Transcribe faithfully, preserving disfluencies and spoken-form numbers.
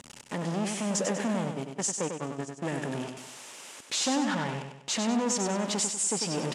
and briefings open-ended for stakeholders globally. Shanghai, China's largest city and